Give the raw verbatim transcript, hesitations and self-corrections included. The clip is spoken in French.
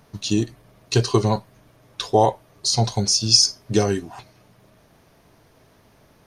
Ok, quatre-vingt-trois cent trente-six Garrigou.